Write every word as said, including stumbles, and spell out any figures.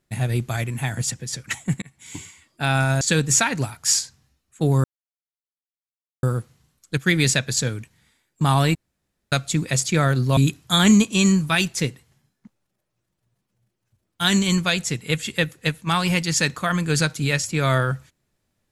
have a Biden-Harris episode. uh, so the side locks for, for the previous episode, Molly up to S T R Laurie uninvited. Uninvited. If, if if Molly had just said Carmen goes up to S T R